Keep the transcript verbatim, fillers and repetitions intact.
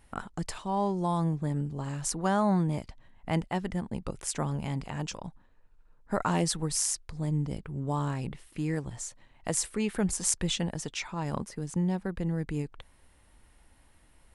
a tall, long-limbed lass, well-knit, and evidently both strong and agile. Her eyes were splendid, wide, fearless, as free from suspicion as a child who has never been rebuked.